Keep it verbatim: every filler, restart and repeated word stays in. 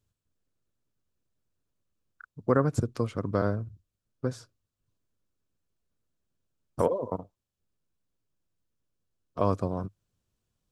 وقرابة ستاشر بقى. بس. اه. اه طبعا.